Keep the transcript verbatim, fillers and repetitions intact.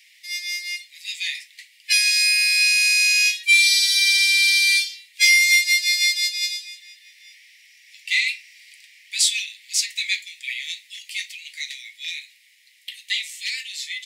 Pessoal, você que está me acompanhando ou que entrou no canal agora, eu tenho vários vídeos